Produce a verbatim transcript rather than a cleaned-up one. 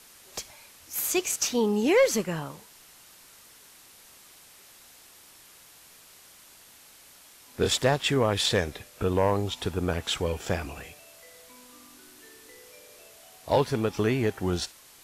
Sixteen years ago. The statue I sent belongs to the Maxwell family. Ultimately, it was